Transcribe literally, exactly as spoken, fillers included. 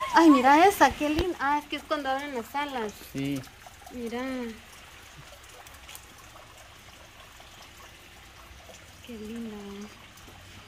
Ay, mira esa, qué linda. Ah, es que es cuando abren las alas. Sí. Mira. Qué linda.